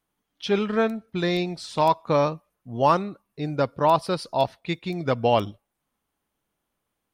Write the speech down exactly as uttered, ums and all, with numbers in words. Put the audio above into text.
Children playing soccer, one in the process of kicking the ball.